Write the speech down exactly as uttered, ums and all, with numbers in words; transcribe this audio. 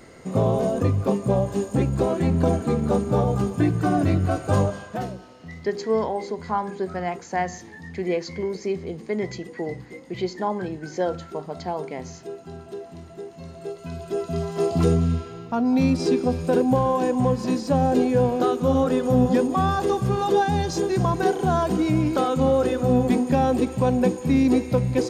The tour also comes with an access to the exclusive infinity pool, which is normally reserved for hotel guests. Ανήσυχο θερμό αιμοζυζάνιο, τα γόρι μου, γεμάτο φλόγα αίσθημα μεράκι, τα γόρι μου, πικάντικο ανεκτήμητο και